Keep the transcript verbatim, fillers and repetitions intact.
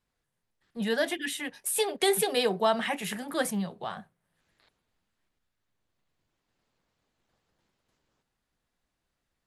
你觉得这个是性跟性别有关吗？还只是跟个性有关？